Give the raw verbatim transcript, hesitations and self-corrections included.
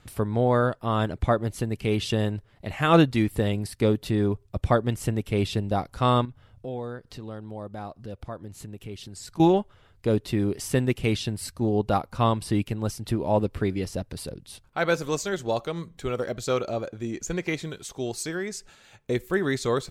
For more on apartment syndication and how to do things, go to apartment syndication dot com, or to learn more about the Apartment Syndication School, go to syndication school dot com so you can listen to all the previous episodes. Hi, best of listeners. Welcome to another episode of the Syndication School series, a free resource